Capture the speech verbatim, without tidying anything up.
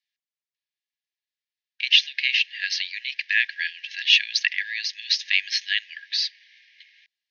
Each location has a unique background that shows the area's most famous landmarks.